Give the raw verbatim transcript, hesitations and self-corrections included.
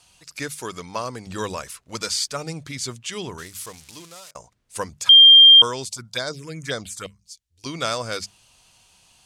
Gift for the mom in your life with a stunning piece of jewelry from Blue Nile. From tiny pearls to dazzling gemstones, Blue Nile has